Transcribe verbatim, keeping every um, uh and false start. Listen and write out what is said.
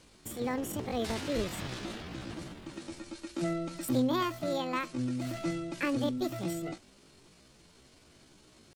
Ψηλών σε προειδοποίησε. Στη νέα θύελλα αντεπίθεση.